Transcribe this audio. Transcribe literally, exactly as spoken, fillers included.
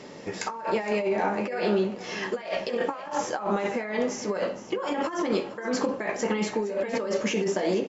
Oh, yeah, yeah, yeah, I get what you mean. Like, in the past, uh, my parents would, you know, in the past when you, primary school, secondary school, your parents always push you to study.